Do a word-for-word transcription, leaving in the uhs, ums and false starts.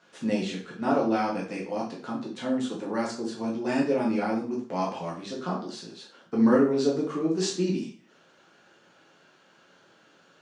nation could not allow that they ought to come to terms with the rascals who had landed on the island with Bob Harvey's accomplices, the murderers of the crew of the Speedy.